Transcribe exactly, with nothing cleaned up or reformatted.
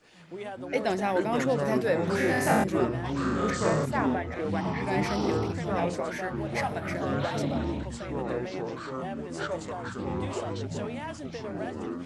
哎，等一下，我刚刚说的不太对，不是下肢，不是说下半身，完全是跟身体的平衡，要说的是上半身的关系。